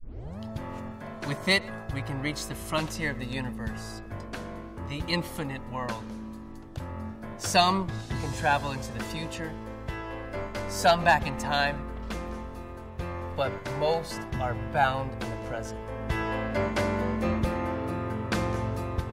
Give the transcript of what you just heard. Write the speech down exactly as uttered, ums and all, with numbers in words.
With it, we can reach the frontier of the universe, the infinite world. Some can travel into the future, some back in time, but most are bound in the present.